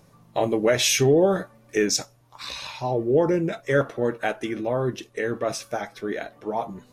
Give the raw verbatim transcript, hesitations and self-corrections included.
On the west shore is Hawarden Airport at the large Airbus factory at Broughton.